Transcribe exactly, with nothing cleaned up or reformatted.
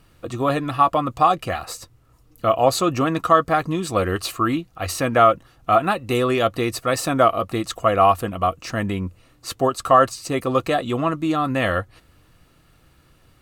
to go ahead and hop on the podcast. Uh, also, join the Card Pack newsletter. It's free. I send out, uh, not daily updates, but I send out updates quite often about trending sports cards to take a look at. You'll want to be on there.